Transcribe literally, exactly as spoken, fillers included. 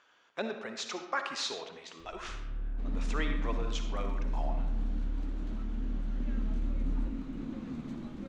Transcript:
Then the prince took back his sword and his loaf, and the three brothers rode on.